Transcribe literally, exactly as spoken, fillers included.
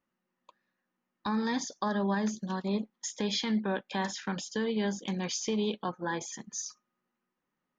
Unless otherwise noted, station broadcasts from studios in their city of license.